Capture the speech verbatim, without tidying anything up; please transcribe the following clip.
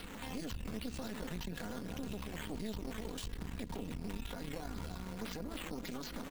Mesmo que faz a gente encarar tudo com um sorriso no rosto e com muita garra. Você não achou que nós